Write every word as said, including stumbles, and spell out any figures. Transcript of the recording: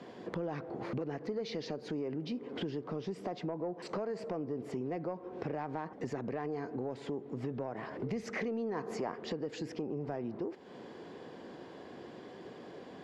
Polaków, bo na tyle się szacuje ludzi, którzy korzystać mogą z korespondencyjnego prawa zabrania głosu w wyborach. Dyskryminacja przede wszystkim inwalidów.